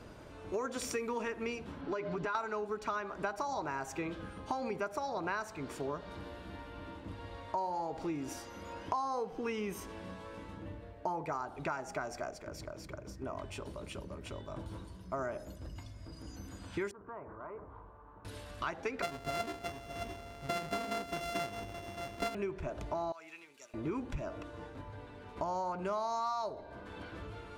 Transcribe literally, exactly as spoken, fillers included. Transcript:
Or just single hit me, like, without an overtime. That's all I'm asking. Homie, that's all I'm asking for. Oh, please. Oh, please. Oh, God. Guys, guys, guys, guys, guys, guys. No, chill, though, chill, though, chill, though. All right. Here's the thing, right? I think I'm... A new pip. Oh, you didn't even get a new pip. Oh, no.